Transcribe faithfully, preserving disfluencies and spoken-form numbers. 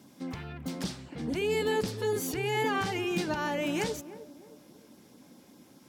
Livet pulserar i varje